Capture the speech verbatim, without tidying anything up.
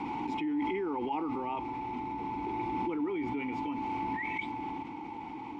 to your ear, a water drop, what it really is doing is going